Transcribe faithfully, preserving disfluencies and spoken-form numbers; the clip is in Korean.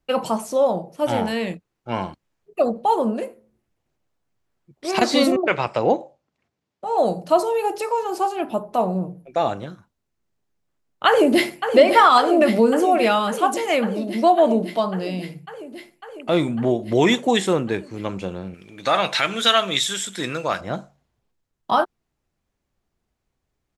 내가 봤어, 어, 사진을. 어. 근데 오빠던데? 왜 거짓말? 사진을 봤다고? 어, 다솜이가 찍어준 사진을 봤다고. 나 아니야. 아니, 내, 내가 아는데 뭔 소리야. 사진에 무- 누가 봐도 오빠인데. 아니, 뭐, 뭐 입고 있었는데, 그 남자는. 나랑 닮은 사람이 있을 수도 있는 거 아니야?